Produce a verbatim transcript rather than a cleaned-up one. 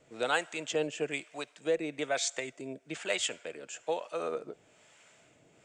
the nineteenth century with very devastating deflation periods. Or, uh,